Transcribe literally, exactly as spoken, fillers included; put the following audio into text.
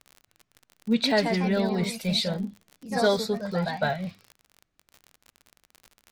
which has a railway station, is also close by.